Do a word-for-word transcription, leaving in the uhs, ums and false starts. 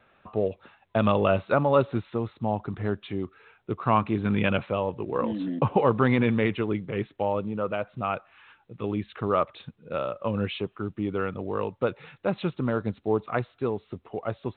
M L S. M L S is so small compared to the Cronkies in the N F L of the world, mm-hmm. or bringing in Major League Baseball. And, you know, that's not the least corrupt uh, ownership group either in the world, but that's just American sports. I still support, I still